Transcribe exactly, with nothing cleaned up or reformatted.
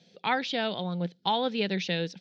our show, along with all of the other shows